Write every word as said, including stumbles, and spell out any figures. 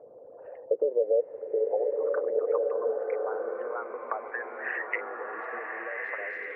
Estos robots o estos carritos autónomos que van llevando partes eh,